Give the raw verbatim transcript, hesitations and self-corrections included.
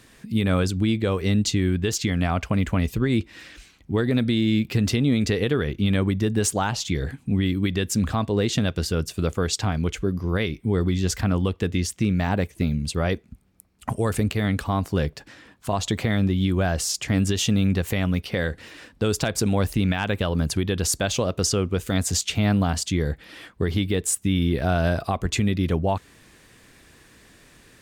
you know, as we go into this year now, twenty twenty-three, we're going to be continuing to iterate. You know, we did this last year. We we did some compilation episodes for the first time, which were great, where we just kind of looked at these thematic themes, right? Orphan care and conflict, foster care in the U S, transitioning to family care, those types of more thematic elements. We did a special episode with Francis Chan last year, where he gets the uh, opportunity to walk